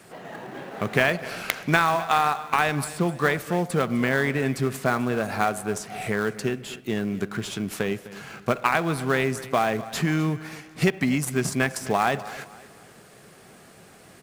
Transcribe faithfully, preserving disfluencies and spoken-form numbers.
Okay? Now, uh, I am so grateful to have married into a family that has this heritage in the Christian faith. But I was raised by two hippies, this next slide,